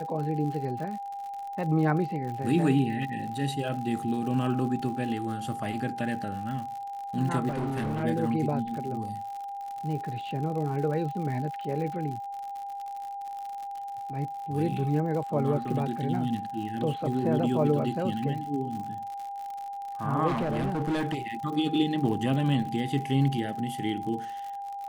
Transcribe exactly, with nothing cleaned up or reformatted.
कौन सी टीम से खेलता है? शायद मियामी से खेलता है वही शायद। वही है, जैसे आप देख लो रोनाल्डो भी तो पहले वो सफाई करता रहता था ना, ना उनका भी तो भाई फैमिली रोनाल्डो बैकग्राउंड की बात कितनी कर लो। वो है। नहीं, क्रिस्टियानो रोनाल्डो भाई उसने मेहनत किया लिटरली भाई। पूरी वही दुनिया में अगर फॉलोअर्स रोनाल्डो की ने तो बात करें इतनी ना मेहनत की यार, तो उसकी वो सबसे ज्यादा वीडियो भी तो फॉलोअर्स है देखी है ना उसके। मैंने वो वहाँ पे। हाँ वही कह हाँ रहे हैं यार ना। पॉपुलैरिटी है क्योंकि अगले ने बहुत ज्यादा मेहनत की है, ऐसे ट्रेन किया अपने शरीर को।